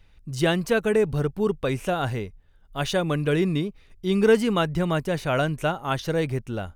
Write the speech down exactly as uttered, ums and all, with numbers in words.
ज्यांच्याकडे भरपूर पैसा आहे, अशा मंडळींनी इंग्रजी माध्यमाच्या शाळांचा आश्रय घेतला.